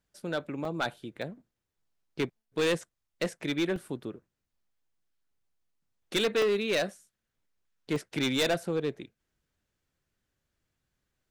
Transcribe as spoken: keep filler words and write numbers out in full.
una pluma mágica que puedes escribir el futuro. ¿Qué le pedirías que escribiera sobre ti?